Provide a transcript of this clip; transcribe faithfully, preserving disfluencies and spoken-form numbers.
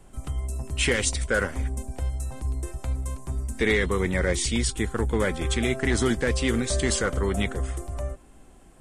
Часть вторая. Требования российских руководителей к результативности сотрудников.